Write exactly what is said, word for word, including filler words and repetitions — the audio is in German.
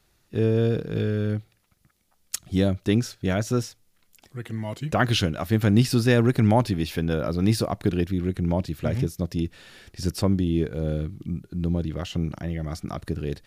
äh, äh, hier, Dings, wie heißt es? Rick and Morty. Dankeschön. Auf jeden Fall nicht so sehr Rick and Morty, wie ich finde. Also nicht so abgedreht wie Rick and Morty. Vielleicht mhm. jetzt noch die, diese Zombie-Nummer, äh, die war schon einigermaßen abgedreht.